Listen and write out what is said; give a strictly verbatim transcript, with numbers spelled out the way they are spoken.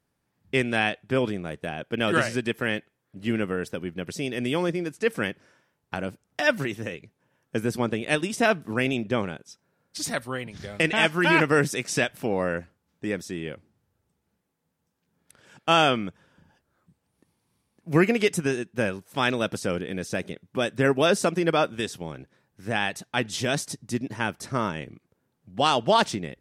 in that building like that. But no, this right. is a different universe that we've never seen. And the only thing that's different out of everything is this one thing. At least have raining donuts. Just have raining donuts. In every universe except for the M C U. Um, we're going to get to the, the final episode in a second. But there was something about this one that I just didn't have time while watching it